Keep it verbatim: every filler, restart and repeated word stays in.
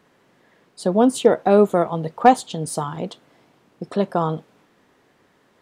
So once you're over on the question side, you click on